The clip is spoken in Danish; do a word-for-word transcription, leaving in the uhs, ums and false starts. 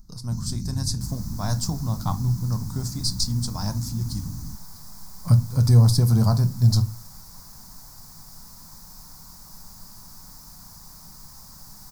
Altså man kunne se, at den her telefon vejer to hundrede gram nu, men når du kører firs i timen, så vejer den fire kilo. Og, og det er også derfor, det er ret interessant.